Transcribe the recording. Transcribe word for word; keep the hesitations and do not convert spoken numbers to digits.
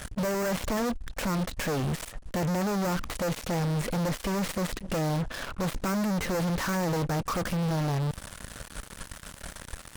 They were still-trunked trees that never rocked their stems in the fiercest gale, responding to it entirely by crooking their limbs.